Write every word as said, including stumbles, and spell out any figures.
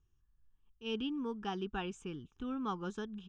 এদিন মোক গালি পাৰিছিল তোৰ মগজত ঘিউ